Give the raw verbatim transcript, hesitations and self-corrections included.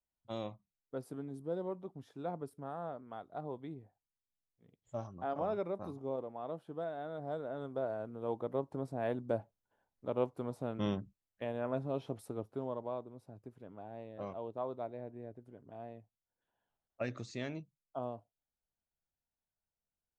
اه. بس بالنسبه لي برضك مش اللي احبس معاه مع القهوه بيها يعني. انا فاهمك، وانا اه جربت فاهم. سجاره ما اعرفش بقى، انا هل انا بقى انا لو جربت مثلا علبه، جربت مثلا، امم. يعني انا مثلا اشرب سيجارتين ورا بعض مثلا هتفرق معايا، اه. او اتعود عليها دي هتفرق معايا. ايكوس يعني. اه.